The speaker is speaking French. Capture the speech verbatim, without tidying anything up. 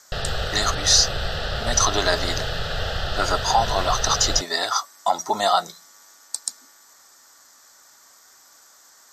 Les Russes, maîtres de la ville, peuvent prendre leur quartier d'hiver en Poméranie.